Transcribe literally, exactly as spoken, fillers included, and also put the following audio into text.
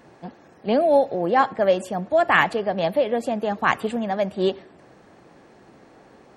零五五幺，各位请拨打这个免费热线电话提出您的问题。